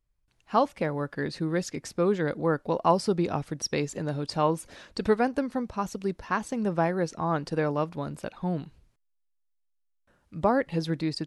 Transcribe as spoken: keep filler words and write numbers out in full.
Healthcare workers who risk exposure at work will also be offered space in the hotels to prevent them from possibly passing the virus on to their loved ones at home. BART has reduced its